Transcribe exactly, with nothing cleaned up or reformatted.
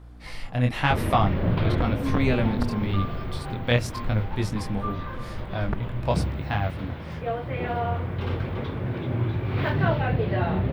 and then have fun. Those kind of three elements to me, which is the best kind of business model um, you can possibly have. And